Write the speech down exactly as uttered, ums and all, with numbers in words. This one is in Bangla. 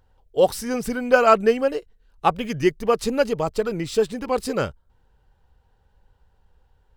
অক্সিজেন সিলিন্ডার আর নেই মানে? আপনি কি দেখতে পাচ্ছেন না যে বাচ্চাটা নিঃশ্বাস নিতে পারছে না?